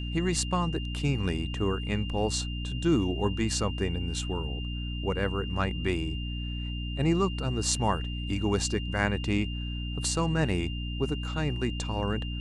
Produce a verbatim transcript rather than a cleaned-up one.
He responded keenly to her impulse to do or be something in this world, whatever it might be, and he looked on the smart, egoistic vanity of so many with a kindly, tolerant,